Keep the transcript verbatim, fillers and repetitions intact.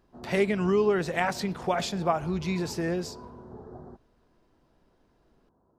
pagan rulers asking questions about who Jesus is.